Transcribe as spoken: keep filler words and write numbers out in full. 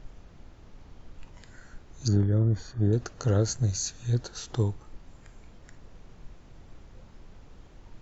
зеленый свет красный свет стоп